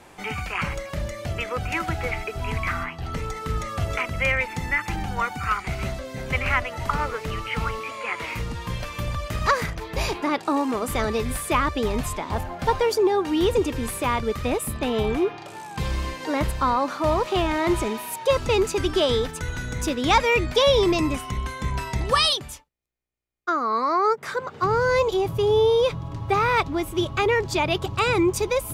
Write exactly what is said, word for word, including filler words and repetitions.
Understand, we will deal with this in due time. And there is nothing more promising than having all of you join together. Ah, that almost sounded sappy and stuff, but there's no reason to be sad with this thing. Let's all hold hands and skip into the gate to the other game in this. Wait! Aw, come on, Iffy. That was the energetic end to this